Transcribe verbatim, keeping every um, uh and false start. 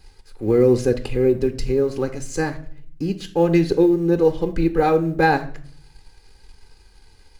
Squirrels that carried their tails like a sack, each on his own little humpy brown back.